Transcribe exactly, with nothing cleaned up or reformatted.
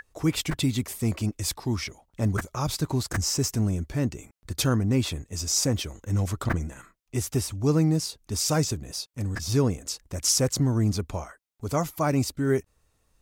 Quick strategic thinking is crucial, and with obstacles consistently impending, determination is essential in overcoming them. It's this willingness, decisiveness, and resilience that sets Marines apart. With our fighting spirit,